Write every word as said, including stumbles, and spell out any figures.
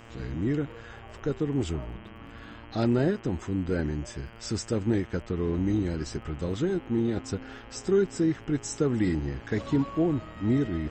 мира, в котором живут. А на этом фундаменте, составные которого менялись и продолжают меняться, строится их представление, каким он, мир и